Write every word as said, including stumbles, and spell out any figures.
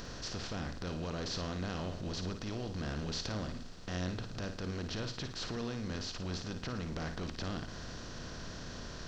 the fact that what I saw now was what the old man was telling, and that the majestic swirling mist was the turning back of time.